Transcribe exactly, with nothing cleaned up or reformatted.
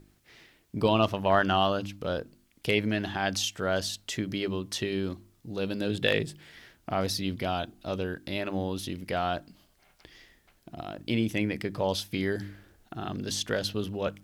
going off of our knowledge, but cavemen had stress to be able to live in those days. Obviously, you've got other animals, you've got uh, anything that could cause fear. Um, the stress was what